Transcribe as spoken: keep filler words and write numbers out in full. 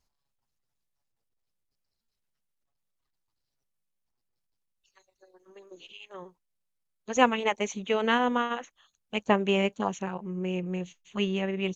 No me imagino. O sea, imagínate, si yo nada más me cambié de casa, o me, me fui a vivir